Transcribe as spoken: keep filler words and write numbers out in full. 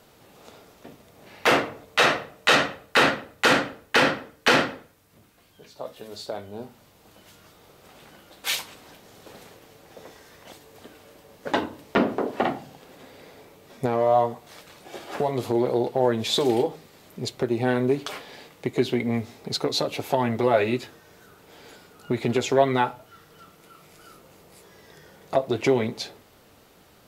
It's touching the stand now. Now our wonderful little orange saw is pretty handy because we can, it's got such a fine blade, we can just run that up the joint